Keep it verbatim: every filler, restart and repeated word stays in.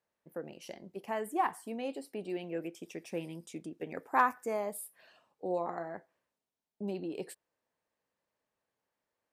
information, because yes, you may just be doing yoga teacher training to deepen your practice, or maybe ex-